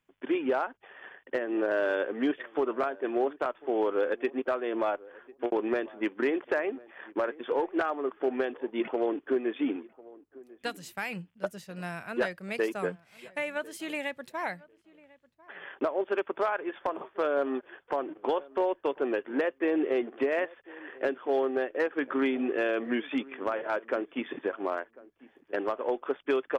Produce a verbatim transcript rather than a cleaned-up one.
drie jaar. En uh, Music for the Blind and More staat voor, uh, het is niet alleen maar voor mensen die blind zijn, maar het is ook namelijk voor mensen die gewoon kunnen zien. Dat is fijn. Dat is een, uh, een ja, leuke mix dan. Hey, wat is jullie repertoire? Nou, onze repertoire is vanaf um, van gospel tot en met Latin en jazz en gewoon uh, evergreen uh, muziek waar je uit kan kiezen, zeg maar. En wat ook gespeeld